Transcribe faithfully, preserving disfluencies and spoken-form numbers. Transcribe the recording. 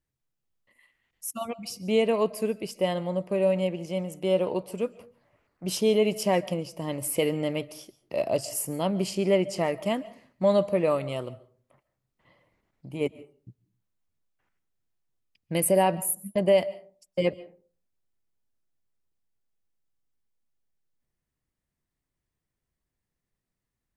Sonra bir, bir yere oturup işte yani Monopoly oynayabileceğimiz bir yere oturup bir şeyler içerken işte hani serinlemek e, açısından bir şeyler içerken Monopoly oynayalım diye. Mesela biz yine de işte,